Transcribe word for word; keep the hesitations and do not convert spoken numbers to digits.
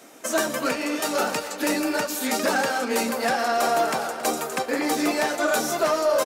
Забыла ты навсегда меня, ведь я простой.